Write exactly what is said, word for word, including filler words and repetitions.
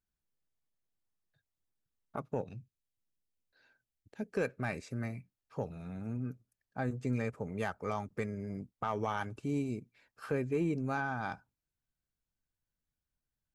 ครับผมถ้าเกิดใหม่ใช่ไหมผมเอาจริงๆเลยผมอยากลองเป็นปลาวาฬที่เคยได้ยินว่า